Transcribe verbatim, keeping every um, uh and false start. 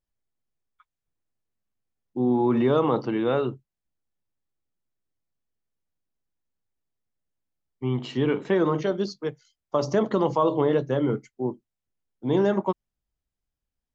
O Lhama, tá ligado? Mentira. Feio, eu não tinha visto. Faz tempo que eu não falo com ele até, meu. Tipo, eu nem lembro quando.